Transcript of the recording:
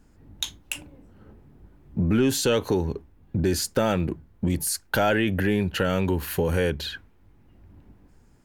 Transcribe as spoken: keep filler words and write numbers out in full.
Blue circle dey stand with carry green triangle for head.